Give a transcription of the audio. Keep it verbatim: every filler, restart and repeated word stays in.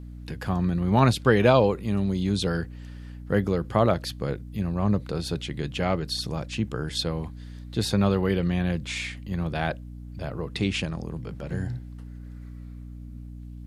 to come, and we want to spray it out. You know, we use our regular products, but you know, Roundup does such a good job; it's a lot cheaper. So, just another way to manage, you know, that that rotation a little bit better.